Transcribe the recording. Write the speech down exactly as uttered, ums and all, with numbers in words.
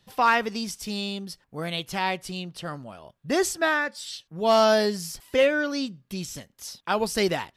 Five of these teams were in a tag team turmoil. This match was fairly decent. I will say that.